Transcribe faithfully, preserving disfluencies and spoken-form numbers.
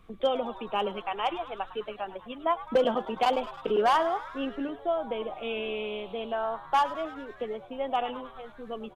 todos los hospitales de Canarias, de las siete grandes islas, de los hospitales privados, incluso de, eh, de los padres que deciden dar a luz en sus domicilios